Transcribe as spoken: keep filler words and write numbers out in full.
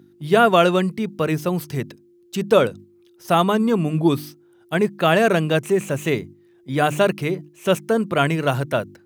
या वाळवंटी परिसंस्थेत चितळ, सामान्य मुंगूस आणि काळ्या रंगाचे ससे यासारखे सस्तन प्राणी राहतात.